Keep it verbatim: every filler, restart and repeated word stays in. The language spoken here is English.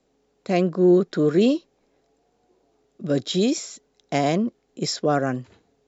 Tanguturi Verghese and Iswaran